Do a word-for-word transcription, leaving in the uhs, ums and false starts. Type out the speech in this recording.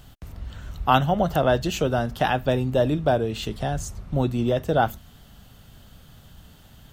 آنها متوجه شدند که اولین دلیل برای شکست مدیریت رفتار